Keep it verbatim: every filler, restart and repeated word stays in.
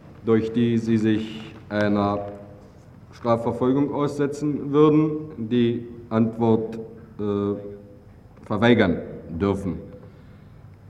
durch die sie sich einer Strafverfolgung aussetzen würden, die Antwort äh, verweigern dürfen.